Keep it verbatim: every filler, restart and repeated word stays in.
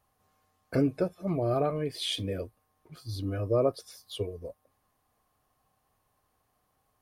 Anta tameɣra i tecniḍ, ur tezmireḍ ara ad tt-tettuḍ?